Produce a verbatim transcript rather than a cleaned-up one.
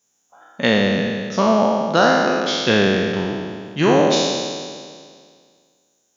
えー、その大学生と容姿